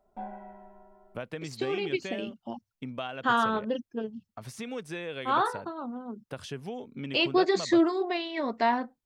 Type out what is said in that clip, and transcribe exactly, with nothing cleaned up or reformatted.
ואתם מזדהים יותר עם בעל अपचलिया. हाँ बिल्कुल. אבל שימו את זה רגע בצד. तखशबू एक वो जो शुरू में ही होता है